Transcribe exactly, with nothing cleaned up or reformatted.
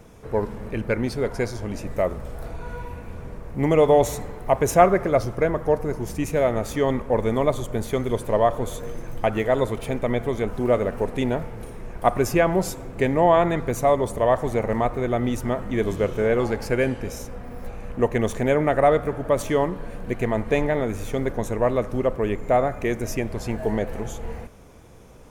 por el permiso de acceso solicitado. Número dos, a pesar de que la Suprema Corte de Justicia de la Nación ordenó la suspensión de los trabajos al llegar a los ochenta metros de altura de la cortina, apreciamos que no han empezado los trabajos de remate de la misma y de los vertederos de excedentes, lo que nos genera una grave preocupación de que mantengan la decisión de conservar la altura proyectada, que es de ciento cinco metros,